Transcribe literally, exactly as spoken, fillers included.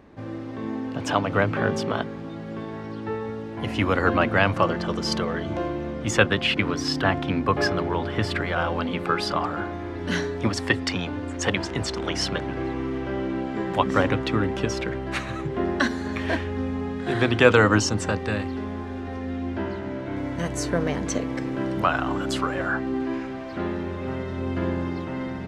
That's how my grandparents met. If you would have heard my grandfather tell the story, he said that she was stacking books in the world history aisle when he first saw her. He was fifteen, said he was instantly smitten. Walked right up to her and kissed her. They've been together ever since that day. That's romantic. Wow, that's rare.